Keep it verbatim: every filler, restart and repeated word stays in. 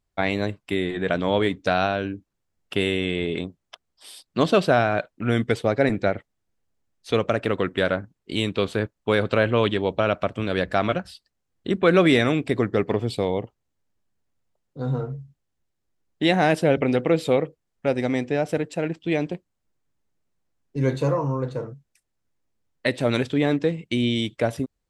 vainas que de la novia y tal, que, no sé, o sea, lo empezó a calentar solo para que lo golpeara. Y entonces, pues otra vez lo llevó para la parte donde había cámaras y pues lo vieron que golpeó al profesor. Ajá. Y ajá, se le prendió al profesor prácticamente a hacer echar al estudiante. ¿Y lo echaron o no lo echaron? Echaron al estudiante y casi